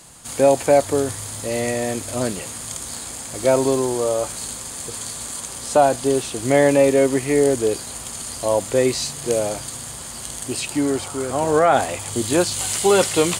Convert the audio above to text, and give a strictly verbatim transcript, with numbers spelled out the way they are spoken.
bell pepper, and onion. I got a little uh, side dish of marinade over here that I'll baste uh, the skewers with. Alright, we just flipped them